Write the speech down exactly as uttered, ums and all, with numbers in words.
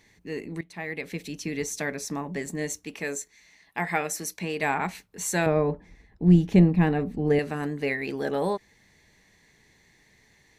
retired at fifty-two to start a small business because our house was paid off. So we can kind of live on very little.